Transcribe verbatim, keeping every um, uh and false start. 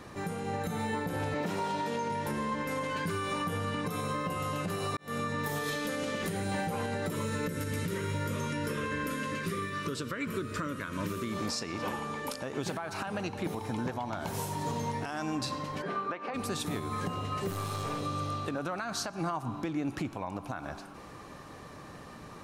There was a very good programme on the B B C. It was about how many people can live on Earth. And they came to this view. You know, there are now seven and a half billion people on the planet.